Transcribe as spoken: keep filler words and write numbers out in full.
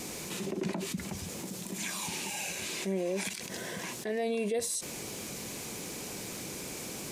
There it is. And then you just